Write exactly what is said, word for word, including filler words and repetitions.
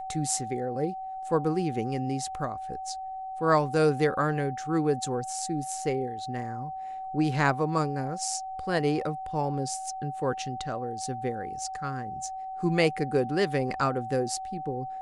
too severely for believing in these prophets, for although there are no druids or soothsayers now, we have among us plenty of palmists and fortune-tellers of various kinds, who make a good living out of those people